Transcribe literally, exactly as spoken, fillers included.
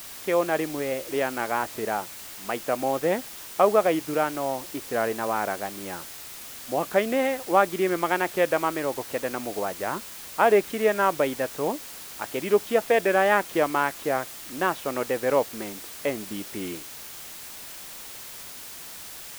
ke ona rimwe rianagacira maita mothe augaga ithurano itirari na waragania. Mwaka-ini wa ngiri ĩmwe magana kenda ma mĩrongo kenda na mũgwanja arikirie namba ithatu akirirukia bendera ya kiama kia National Development N D P.